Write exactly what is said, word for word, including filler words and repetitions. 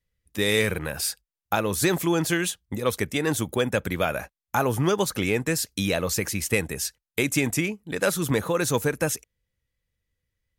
Ternas. A los influencers y a los que tienen su cuenta privada, a los nuevos clientes y a los existentes, A T and T le da sus mejores ofertas